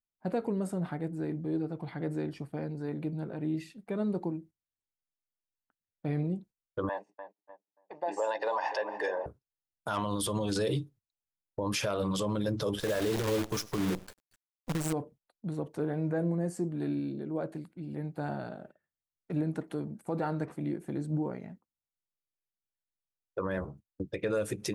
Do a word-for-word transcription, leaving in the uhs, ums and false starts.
هتاكل مثلا حاجات زي البيض، هتاكل حاجات زي الشوفان، زي الجبنه القريش، الكلام ده كله. فاهمني؟ تمام. يبقى بس انا كده محتاج اعمل نظام غذائي وامشي على النظام اللي انت قلت لي عليه اللي هو البوش بول ليج. بالظبط بالظبط، لان ده المناسب لل- للوقت اللي انت اللي انت بت- فاضي عندك في, اليو- في الاسبوع يعني. تمام، انت كده في